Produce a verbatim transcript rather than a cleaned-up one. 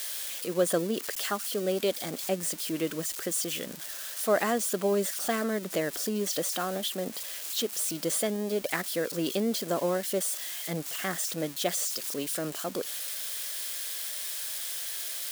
It was a leap calculated and executed with precision, for as the boys clamored their pleased astonishment, Gypsy descended accurately into the orifice and passed majestically from public.